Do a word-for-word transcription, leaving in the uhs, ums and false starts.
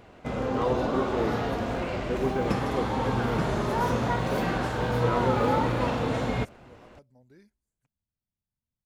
On leur a pas demandé.